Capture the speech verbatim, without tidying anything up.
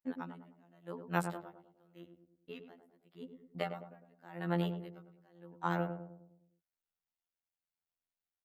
అమెరికాలో నష్టపోతుంది. ఈ పరిస్థితికి డెమోక్రాట్లు కారణమని రిపబ్లికన్లు ఆరోపించారు.